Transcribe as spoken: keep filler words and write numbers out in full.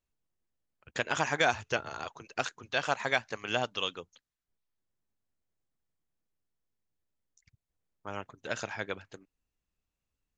كان اخر حاجه أهت... كنت أخ... كنت اخر حاجه اهتم لها الدرجات. انا كنت اخر حاجه بهتم.